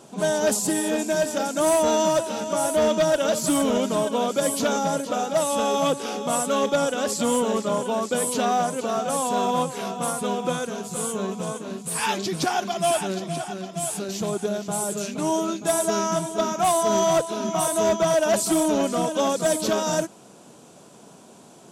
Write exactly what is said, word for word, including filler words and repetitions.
مسین زنات منو برسون آقا به کربلا، منو برسون آقا به کربلا، منو برسون هرکی کربلا شده مجنون دلم برات، منو برسون آقا به کربلا.